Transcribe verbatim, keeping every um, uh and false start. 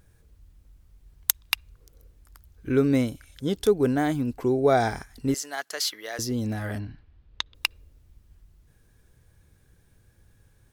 Lume ni Togo na ahenkrowa a nezina atahye wiaze nyinara no.